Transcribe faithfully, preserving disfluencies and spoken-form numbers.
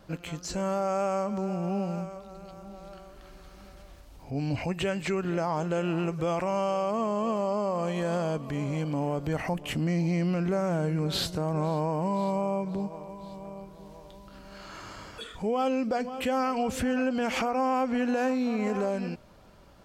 الكتاب هم حجج على البرايا بهم وبحكمهم لا يستراب. هو البكاء في المحراب ليلا